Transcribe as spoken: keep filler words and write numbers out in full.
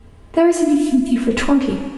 There is an infinity for twenty.